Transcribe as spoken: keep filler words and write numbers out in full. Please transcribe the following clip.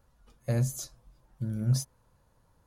Erst in jüngster